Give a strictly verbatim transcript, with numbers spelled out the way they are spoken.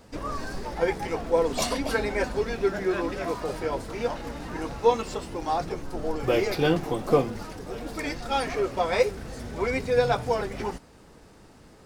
Avec une poêle aussi, vous allez mettre au lieu de l'huile d'olive pour faire frire, une bonne sauce tomate pour relever. Baclin point com. Vous coupez les tranches pareil, vous les mettez dans la poêle à mijoter.